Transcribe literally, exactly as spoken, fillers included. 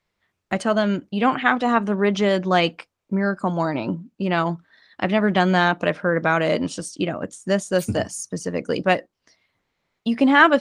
I tell them, you don't have to have the rigid, like, miracle morning, you know? I've never done that, but I've heard about it, and it's just, you know, it's this, this, this specifically. But you can have a